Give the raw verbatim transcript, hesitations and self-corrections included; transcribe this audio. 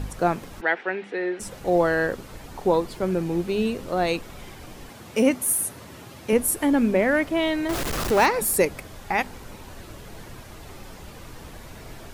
Gump references or quotes from the movie. Like, it's it's an American classic.